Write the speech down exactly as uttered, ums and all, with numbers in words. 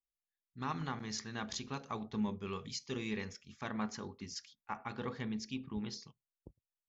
Mám na mysli například automobilový, strojírenský, farmaceutický a agrochemický průmysl.